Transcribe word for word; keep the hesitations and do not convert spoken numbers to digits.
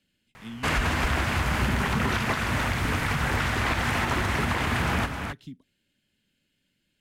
And you, I keep